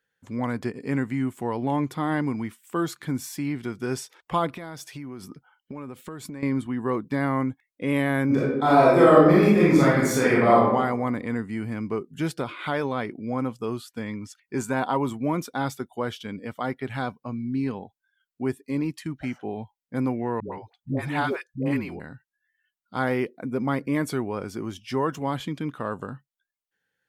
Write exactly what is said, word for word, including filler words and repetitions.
I've wanted to interview for a long time. When we first conceived of this podcast, he was one of the first names we wrote down. And uh, there are many things I can say about why I want to interview him, but just to highlight one of those things is that I was once asked the question if I could have a meal with any two people in the world and have it anywhere. I the, my answer was it was George Washington Carver